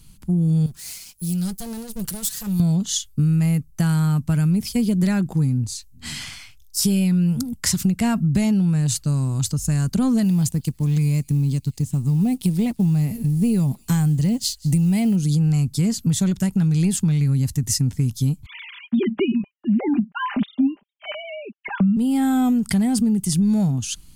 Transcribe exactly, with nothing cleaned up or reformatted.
που γινόταν ένας μικρός χαμός με τα παραμύθια για drag queens. Και ξαφνικά μπαίνουμε στο, στο θέατρο, δεν είμαστε και πολύ έτοιμοι για το τι θα δούμε και βλέπουμε δύο άντρες, ντυμένους γυναίκες. Μισό λεπτάκι να μιλήσουμε λίγο για αυτή τη συνθήκη. Γιατί δεν υπάρχει Μία, κανένας μιμητισμός,